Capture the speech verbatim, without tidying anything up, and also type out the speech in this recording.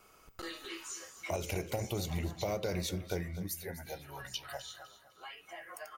Altrettanto sviluppata risulta l'industria metallurgica.